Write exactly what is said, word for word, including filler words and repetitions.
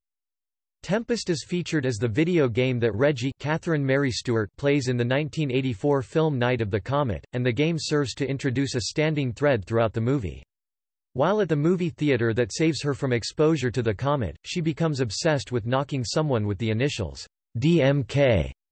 Tempest is featured as the video game that Reggie Catherine Mary Stewart plays in the nineteen eighty-four film Night of the Comet, and the game serves to introduce a standing thread throughout the movie. While at the movie theater that saves her from exposure to the comet, she becomes obsessed with knocking someone with the initials D M K